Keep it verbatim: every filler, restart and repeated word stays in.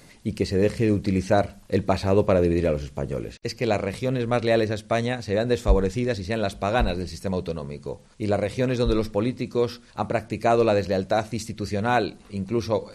y que se deje de utilizar el pasado para dividir a los españoles. Es que las regiones más leales a España se vean desfavorecidas y sean las paganas del sistema autonómico. Y las regiones donde los políticos han practicado la deslealtad institucional, incluso